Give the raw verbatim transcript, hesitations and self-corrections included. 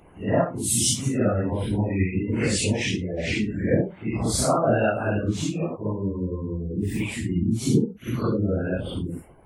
pour susciter éventuellement des vocations chez, chez les plus jeunes. Et pour ça, à la, à la boutique, on effectue des meetings, tout comme la